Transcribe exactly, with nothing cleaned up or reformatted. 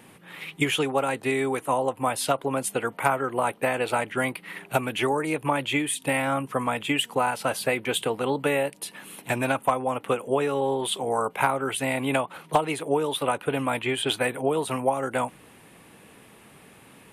Usually what I do with all of my supplements that are powdered like that is I drink a majority of my juice down from my juice glass. I save just a little bit. And then if I want to put oils or powders in, you know, a lot of these oils that I put in my juices, they oils and water don't